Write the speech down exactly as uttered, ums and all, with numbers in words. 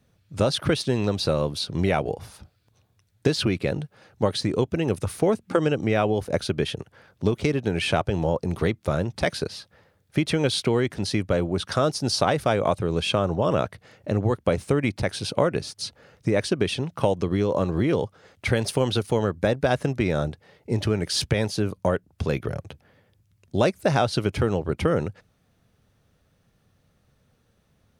thus christening themselves Meow-Wolf. This weekend marks the opening of the fourth permanent Meow-Wolf exhibition, located in a shopping mall in Grapevine, Texas, featuring a story conceived by Wisconsin sci-fi author LaShawn Wannock and work by thirty Texas artists. The exhibition, called The Real Unreal, transforms a former Bed Bath and Beyond into an expansive art playground. Like the House of Eternal Return,